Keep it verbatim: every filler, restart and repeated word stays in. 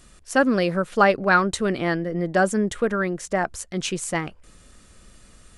Suddenly her flight wound to an end in a dozen twittering steps, and she sank.